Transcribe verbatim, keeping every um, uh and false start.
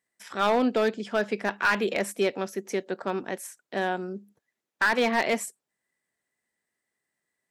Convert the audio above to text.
Frauen deutlich häufiger A D S diagnostiziert bekommen als ähm, A D H S.